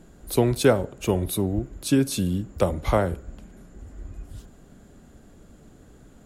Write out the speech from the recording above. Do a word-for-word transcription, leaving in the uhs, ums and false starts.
宗教、种族、阶级、党派